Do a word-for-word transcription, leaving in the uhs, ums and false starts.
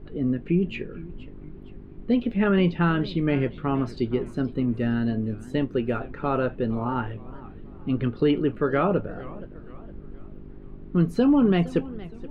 in the future. Think of how many times you may have promised to get something done and then simply got caught up in life and completely forgot about it. When someone makes a